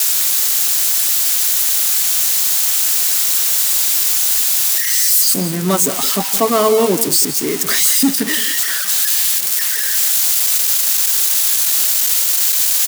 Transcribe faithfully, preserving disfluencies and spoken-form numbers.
そうね、まず葉っぱが青々としててとか